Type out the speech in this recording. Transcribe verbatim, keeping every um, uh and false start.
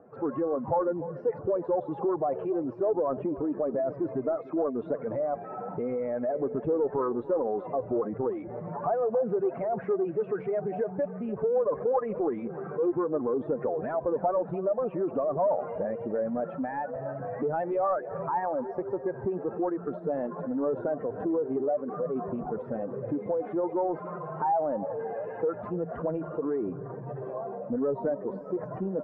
For Dylan Pardon, six points also scored by Keenan Silva on two three-point baskets. Did not score in the second half, and that was the total for the Seminoles of forty-three. Highland wins it. They capture the district championship fifty-four to forty-three over Monroe Central. Now for the final team numbers, here's Don Hall. Thank you very much, Matt. Behind the arc, Highland six of fifteen for forty percent. Monroe Central two of eleven for eighteen percent. Two-point field goals, Highland thirteen of twenty-three. Monroe Central sixteen of